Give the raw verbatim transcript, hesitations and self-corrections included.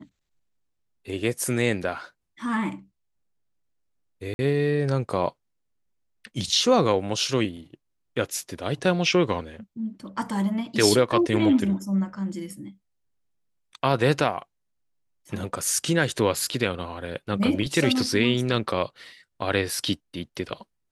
えげつねえんだ。はい。ええー、なんか、いちわが面白いやつって大体面白いからね。っうんと、あとあれね、て俺は勝手に石川フレ思ってる。ンズもそんな感じですね。あ、出た。なんそか好きな人は好きだよな、あれ。なんう。かめっちゃ見てる人面白いです。全員なんか、あれ好きって言ってた。